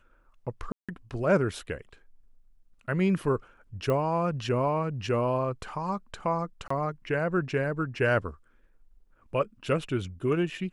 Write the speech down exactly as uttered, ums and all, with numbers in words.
A perfect blatherskate. I mean for jaw, jaw, jaw, talk, talk, talk, jabber, jabber, jabber. But just as good as she